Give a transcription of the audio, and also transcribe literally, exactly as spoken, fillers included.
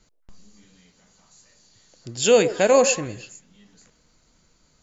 джой хорошими